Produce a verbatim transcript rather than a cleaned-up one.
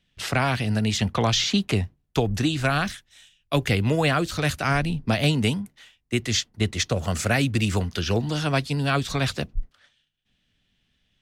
vragen. En dan is een klassieke top drie vraag. Oké, okay, mooi uitgelegd, Arie. Maar één ding. Dit is, dit is toch een vrijbrief om te zondigen, wat je nu uitgelegd hebt.